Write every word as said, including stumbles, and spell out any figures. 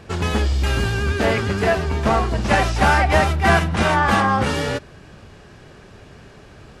Take a tip from the Cheshire Cat.